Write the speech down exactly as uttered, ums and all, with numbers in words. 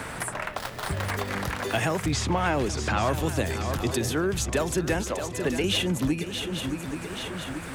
A healthy smile is a powerful thing. It deserves Delta Dental, the nation's leading.